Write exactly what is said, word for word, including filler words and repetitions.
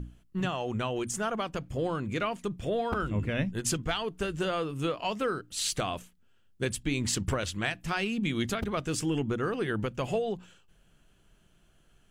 No, no, it's not about the porn. Get off the porn. Okay. It's about the, the, the other stuff that's being suppressed. Matt Taibbi, we talked about this a little bit earlier, but the whole